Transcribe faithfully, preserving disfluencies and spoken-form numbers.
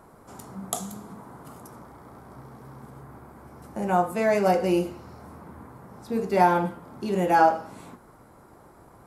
And I'll very lightly smooth it down, even it out.